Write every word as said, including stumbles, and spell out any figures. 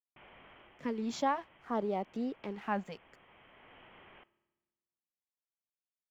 Kalisha, Haryati, and Hazik.